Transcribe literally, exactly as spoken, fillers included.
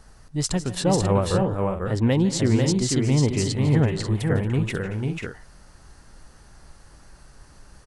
This type of cell, however, however has many serious disadvantages inherent to its very nature.